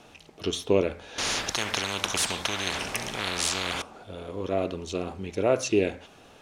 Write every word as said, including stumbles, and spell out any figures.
prostore. V tem trenutku smo tudi z Uradom za migracije